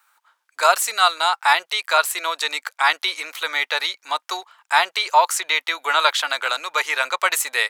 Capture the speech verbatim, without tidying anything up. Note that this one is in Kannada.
ಗಾರ್ಸಿನಾಲ್ನ ಆಂಟಿ-ಕಾರ್ಸಿನೋಜೆನಿಕ್, ಆಂಟಿ-ಇನ್ಫ್ಲಮೇಟರಿ ಮತ್ತು ಆಂಟಿ-ಆಕ್ಸಿಡೇಟಿವ್ ಗುಣಲಕ್ಷಣಗಳನ್ನು ಬಹಿರಂಗಪಡಿಸಿದೆ.